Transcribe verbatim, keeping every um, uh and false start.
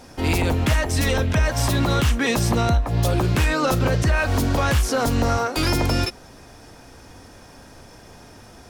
И опять, и опять всю ночь без сна полюбила бродягу пацана.